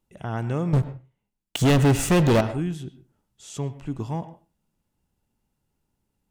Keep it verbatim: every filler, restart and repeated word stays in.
à un homme qui avait fait de la ruse son plus grand